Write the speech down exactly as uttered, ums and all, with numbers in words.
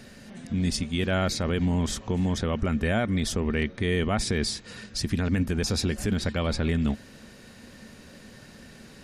Ni siquiera sabemos cómo se va a plantear ni sobre qué bases, si finalmente de esas elecciones acaba saliendo